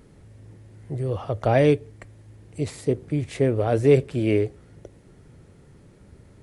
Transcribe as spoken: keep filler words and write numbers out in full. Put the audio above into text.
जो हक़ाइक़ इससे पीछे वाज़ेह किए